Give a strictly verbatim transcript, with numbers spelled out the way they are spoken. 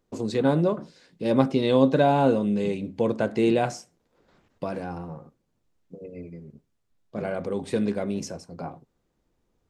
funcionando. Y además tiene otra donde importa telas para, eh, para la producción de camisas acá.